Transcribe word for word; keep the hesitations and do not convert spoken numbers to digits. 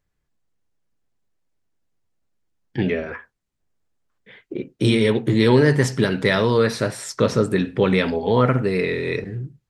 Ya. ¿Y, y, y alguna vez te has planteado esas cosas del poliamor, de,